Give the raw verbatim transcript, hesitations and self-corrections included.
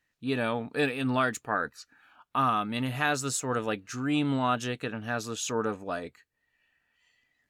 you know, in, in large parts. Um, and it has this sort of, like, dream logic, and it has this sort of, like,